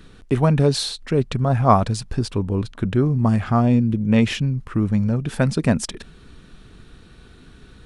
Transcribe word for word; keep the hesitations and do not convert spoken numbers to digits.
It went as straight to my heart as a pistol bullet could do, my high indignation proving no defense against it.